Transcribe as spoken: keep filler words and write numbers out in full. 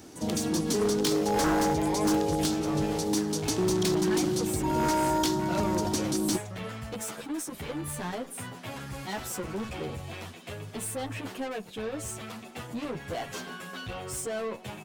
Behind the scenes. Oh, yes. Exclusive insights? Absolutely. Eccentric characters? You bet. So,